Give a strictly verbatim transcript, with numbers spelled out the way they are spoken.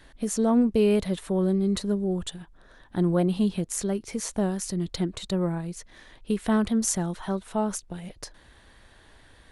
His long beard had fallen into the water, and when he had slaked his thirst and attempted to rise, he found himself held fast by it.